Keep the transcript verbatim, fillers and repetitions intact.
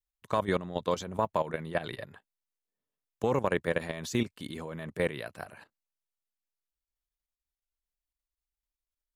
kavionmuotoisen vapauden jäljen. Porvariperheen silkki-ihoinen perjätär.